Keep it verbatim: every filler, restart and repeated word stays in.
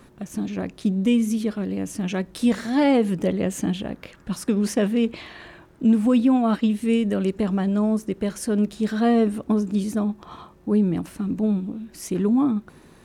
à Saint-Jacques, qui désirent aller à Saint-Jacques, qui rêvent d'aller à Saint-Jacques. Parce que vous savez, nous voyons arriver dans les permanences des personnes qui rêvent en se disant « Oui, mais enfin bon, c'est loin ».